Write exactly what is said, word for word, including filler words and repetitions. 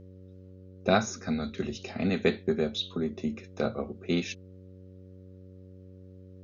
Das kann natürlich keine Wettbewerbspolitik der Europäischen